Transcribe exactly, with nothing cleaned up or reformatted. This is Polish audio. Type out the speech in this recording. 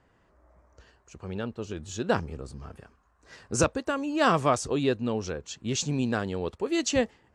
Przypominam, to z Żydami rozmawiam. Zapytam ja was o jedną rzecz. Jeśli mi na nią odpowiecie,